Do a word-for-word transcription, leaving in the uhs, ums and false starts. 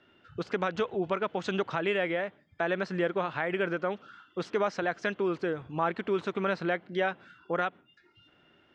उसके बाद जो ऊपर का पोर्शन जो खाली रह गया है, पहले मैं इस लेयर को हाइड कर देता हूँ। उसके बाद सिलेक्शन टूल से मार्की टूल से को मैंने सेलेक्ट किया और आप